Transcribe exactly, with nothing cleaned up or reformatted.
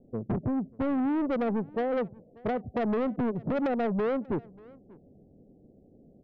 Vocês estão indo nas escolas praticamente semanalmente.